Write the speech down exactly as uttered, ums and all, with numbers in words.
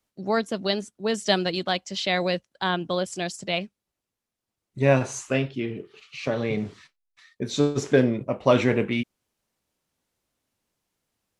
words of wins- wisdom that you'd like to share with um, the listeners today. Yes, thank you, Charlene. It's just been a pleasure to be